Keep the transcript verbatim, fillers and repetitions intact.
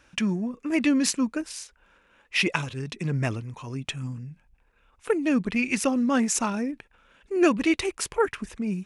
Do, my dear Miss Lucas," she added in a melancholy tone, "for nobody is on my side. Nobody takes part with me.